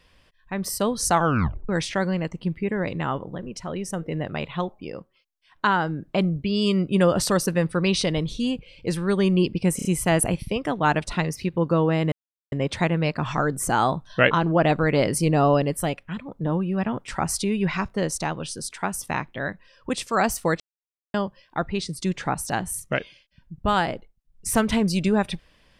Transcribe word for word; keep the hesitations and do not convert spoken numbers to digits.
I'm so sorry you are struggling at the computer right now, but let me tell you something that might help you. Um, and being, you know, a source of information. And he is really neat because he says, I think a lot of times people go in and and they try to make a hard sell right. on whatever it is, you know, and it's like, I don't know you. I don't trust you. You have to establish this trust factor, which for us, fortunately, you know, our patients do trust us. Right. But sometimes you do have to